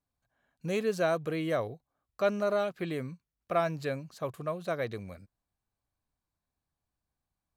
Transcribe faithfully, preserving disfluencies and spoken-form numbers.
नै रोजा ब्रै आव कन्नड़ा फिल्म प्राणजों सावथुनाव जागायदोंमोन।